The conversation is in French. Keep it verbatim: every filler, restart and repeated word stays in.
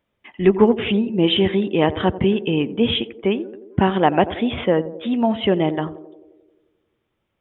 Le groupe fuit, mais Jerry est attrapé et déchiqueté par la matrice dimensionnelle.